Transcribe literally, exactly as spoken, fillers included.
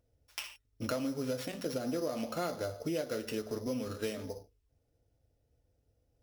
nkamwihuza sente zange rwa mukaaga kuyagarukire kuruga omu rurembo.